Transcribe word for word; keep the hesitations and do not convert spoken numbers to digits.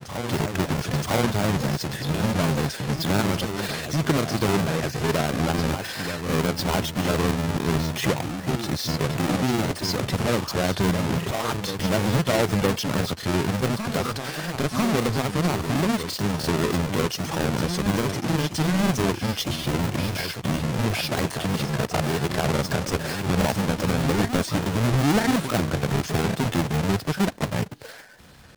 wie kümmert sich darum, naja, es wird da oder zum Halbspielerin ja, es ist ja die Idee, es ist auch die Erfahrungswerte, die lange Hütte auf im deutschen Eishockey und wir haben uns gedacht, da fragen wir doch einfach nach, wie läuft es denn so im deutschen Frauen-Eishockey, wie läuft es so in Tschechien, in Schweiz, eigentlich in ganz Amerika, aber das Ganze immer auf einem ganz anderen Level passiert und eine lange Frage damit vor und den wir jetzt bestimmt arbeiten.